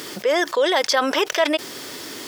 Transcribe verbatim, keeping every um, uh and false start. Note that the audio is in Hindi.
बिल्कुल अचंभित करने